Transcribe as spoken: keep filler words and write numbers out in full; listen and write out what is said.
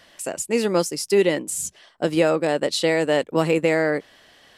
These are mostly students of yoga that share that, well, hey, they're